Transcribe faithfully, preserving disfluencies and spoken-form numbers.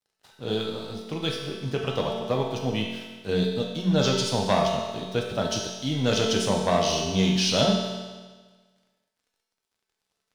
Trudno jest interpretować, prawda? Bo ktoś mówi, no inne rzeczy są ważne. To jest pytanie, czy te inne rzeczy są ważniejsze,